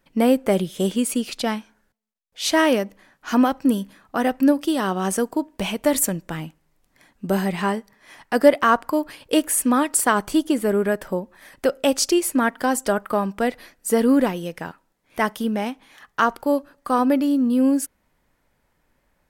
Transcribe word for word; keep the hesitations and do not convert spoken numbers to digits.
नए तरीके ही सीख जाएं। शायद हम अपनी और अपनों की आवाज़ों को बेहतर सुन पाएं। बहरहाल, अगर आपको एक स्मार्ट साथी की ज़रूरत हो तो H T Smartcast dot com पर ज़रूर आइएगा, ताकि मैं आपको कॉमेडी, न्यूज़